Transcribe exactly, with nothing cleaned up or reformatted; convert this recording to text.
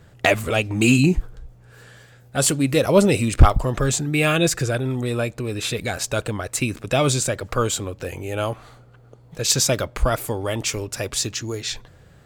ever, like me. That's what we did. I wasn't a huge popcorn person, to be honest, because I didn't really like the way the shit got stuck in my teeth. But that was just like a personal thing, you know? That's just like a preferential type situation.